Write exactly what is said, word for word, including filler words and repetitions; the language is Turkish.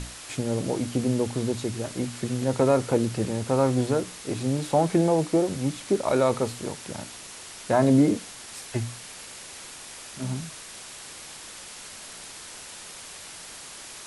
düşünüyorum. O iki bin dokuzda çekilen ilk film ne kadar kaliteli, ne kadar güzel. E şimdi son filme bakıyorum, hiçbir alakası yok yani. Yani bir... Hı hı.